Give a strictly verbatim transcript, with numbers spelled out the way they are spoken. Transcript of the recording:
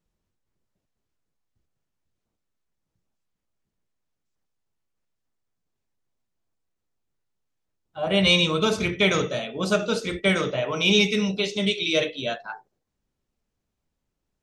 अरे नहीं नहीं, वो तो स्क्रिप्टेड होता है, वो सब तो स्क्रिप्टेड होता है, वो नील नितिन मुकेश ने भी क्लियर किया था।